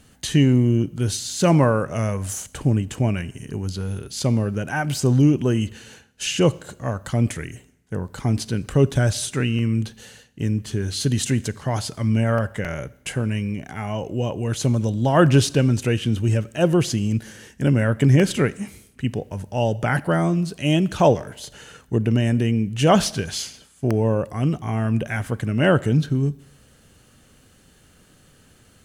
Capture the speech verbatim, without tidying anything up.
to the summer of twenty twenty. It was a summer that absolutely shook our country. There were constant protests streamed into city streets across America, turning out what were some of the largest demonstrations we have ever seen in American history. People of all backgrounds and colors were demanding justice for unarmed African Americans who